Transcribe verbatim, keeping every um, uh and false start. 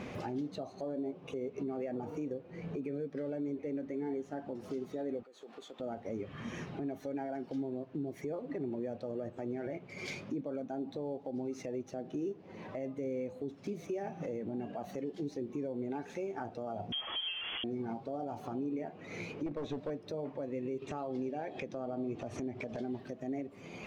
Hay muchos jóvenes que no habían nacido y que muy probablemente no tengan esa conciencia de lo que supuso todo aquello. Bueno, fue una gran conmoción que nos movió a todos los españoles y por lo tanto, como hoy se ha dicho aquí, es de justicia, eh, bueno, para hacer un sentido homenaje a todas las a todas las familias y por supuesto pues desde esta unidad que todas las administraciones que tenemos que tener